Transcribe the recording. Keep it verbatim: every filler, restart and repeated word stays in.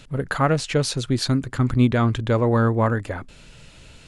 but it caught us just as we sent the company down to Delaware Water Gap.